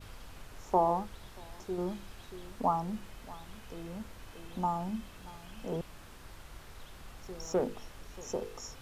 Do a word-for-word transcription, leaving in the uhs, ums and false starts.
four, two, one, three, nine, eight, six, six.